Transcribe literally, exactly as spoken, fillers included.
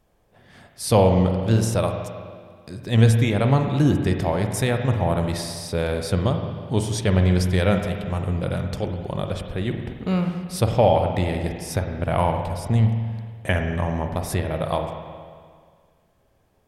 som visar att investerar man lite i taget, säg att man har en viss eh, summa och så ska man investera den, tänker man, under en tolv månaders period, mm. så har det gett sämre avkastning än om man placerade allt